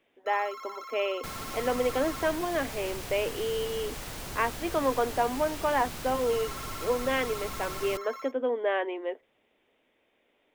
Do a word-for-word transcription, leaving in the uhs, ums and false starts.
dar como que el dominicano es tan buena gente y así como con tan buen corazón y unánimes también, más que todo unánimes.